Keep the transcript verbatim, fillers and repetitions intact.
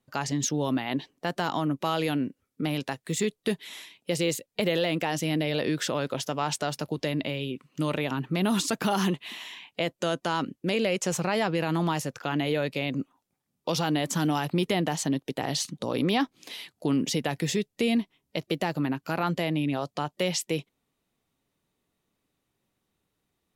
takaisin Suomeen? Tätä on paljon meiltä kysytty ja siis edelleenkään siihen ei ole yksioikoista vastausta, kuten ei Norjaan menossakaan. Et tota, meille itse asiassa rajaviranomaisetkaan ei oikein osanneet sanoa, että miten tässä nyt pitäisi toimia, kun sitä kysyttiin, että pitääkö mennä karanteeniin ja ottaa testi.